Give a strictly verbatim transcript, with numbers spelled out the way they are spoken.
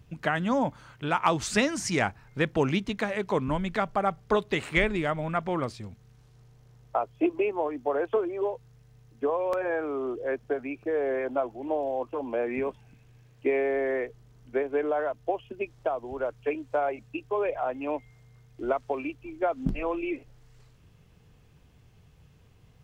un caño la ausencia de políticas económicas para proteger, digamos, una población. Así mismo, y por eso digo, yo el, este, dije en algunos otros medios que desde la postdictadura, treinta y pico de años, la política neoliberal